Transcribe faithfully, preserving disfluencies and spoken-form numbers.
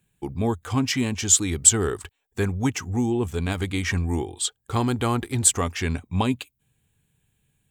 more conscientiously observed than which rule of the navigation rules? Commandant Instruction Mike